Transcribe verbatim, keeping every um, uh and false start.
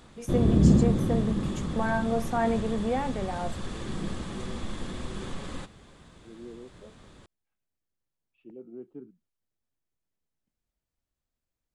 Bizim bir çiçeksin, bir küçük marangozhane gibi bir yer de lazım. Bir şeyler üretirdim.